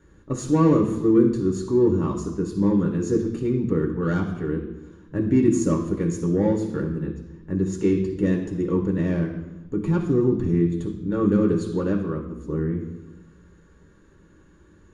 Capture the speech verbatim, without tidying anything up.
A swallow flew into the schoolhouse at this moment as if a kingbird were after it, and beat itself against the walls for a minute, and escaped again to the open air, but Captain Littlepage took no notice whatever of the flurry.